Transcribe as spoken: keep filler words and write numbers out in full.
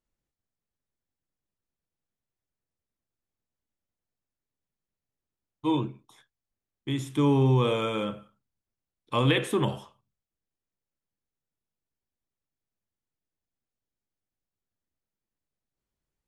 Gut. Bist du, äh, also lebst du noch?